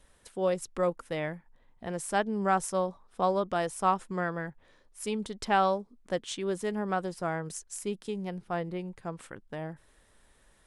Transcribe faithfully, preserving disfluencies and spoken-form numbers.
His voice broke there, and a sudden rustle, followed by a soft murmur, seemed to tell that she was in her mother's arms, seeking and finding comfort there.